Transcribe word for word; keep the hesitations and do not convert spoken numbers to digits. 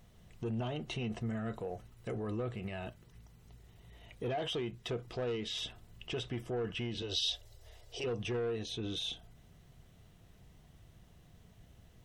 the nineteenth miracle that we're looking at, it actually took place just before Jesus healed Jairus'